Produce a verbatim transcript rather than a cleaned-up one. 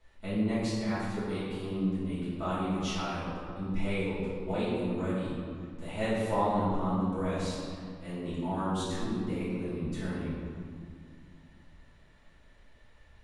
And next, after it came the naked body of a child, impaled, white and ruddy, the head fallen upon the breast, and the arms two dangling and turning.